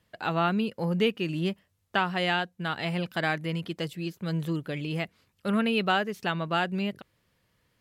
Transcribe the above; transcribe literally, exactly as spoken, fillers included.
अवामी ओहदे के लिए ताहयात नाअहल करार देने की तजवीज़ मंजूर कर ली है। उन्होंने ये बात इस्लामाबाद में